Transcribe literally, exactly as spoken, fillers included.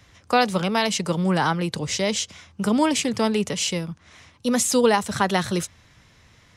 כל הדברים האלה שגרמו לעם להתרושש, גרמו לשלטון להתעשר. אם אסור לאף אחד להחליף